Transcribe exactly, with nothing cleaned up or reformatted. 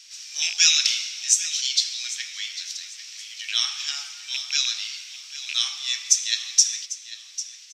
Mobility is the key to Olympic weightlifting. If you do not have mobility, you will not be able to get into the